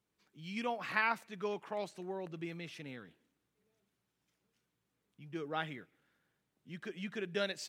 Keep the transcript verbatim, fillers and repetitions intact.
You don't have to go across the world to be a missionary. You can do it right here. You could, you could have done it